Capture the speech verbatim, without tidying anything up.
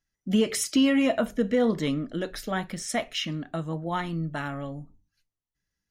The exterior of the building looks like a section of a wine barrel.